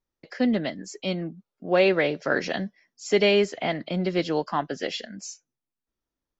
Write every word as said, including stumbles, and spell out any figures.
kundamans in Waray version, siddhis and individual compositions.